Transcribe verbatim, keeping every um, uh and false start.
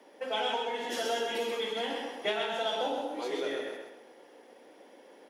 गाना कॉम्पिटिशन चल रहा है तीनों के बीच में, क्या नाम सर आपको?